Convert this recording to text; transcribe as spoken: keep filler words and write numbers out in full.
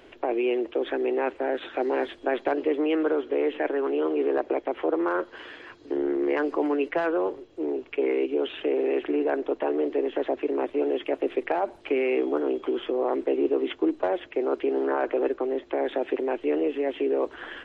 aspavientos, amenazas, jamás. Bastantes miembros de esa reunión y de la plataforma me han comunicado que ellos se desligan totalmente de esas afirmaciones que hace FECAP, que bueno, incluso han pedido disculpas, que no tienen nada que ver con estas afirmaciones y ha sido